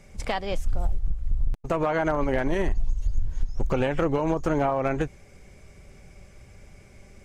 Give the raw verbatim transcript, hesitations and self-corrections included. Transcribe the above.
Curry చేసుకోవాలి. అంతా బాగానే ఉంది కానీ ఒక లీటర్ గోమూత్రం కావాలంటే